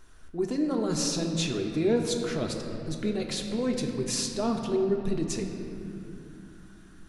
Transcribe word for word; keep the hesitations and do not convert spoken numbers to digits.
Within the last century, the Earth's crust has been exploited with startling rapidity.